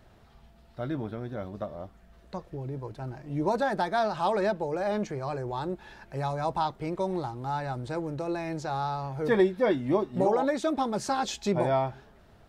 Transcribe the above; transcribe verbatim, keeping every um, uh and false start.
但係呢部相機真係好得啊！得喎，呢部真係。如果真係大家考慮一部咧 entry 我嚟玩，又有拍片功能啊，又唔使換多 lens 啊。即係你，因為如果無論你想拍 massage 節目，